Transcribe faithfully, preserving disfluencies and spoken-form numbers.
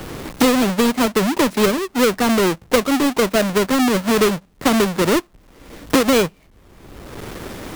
Vì hành vi thao túng cổ phiếu giê ca em của công ty cổ phần giê ca em Holding theo Minh Group. Cụ thể,